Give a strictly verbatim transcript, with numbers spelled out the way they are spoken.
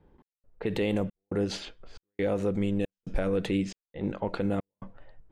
Kadena borders three other municipalities in Okinawa.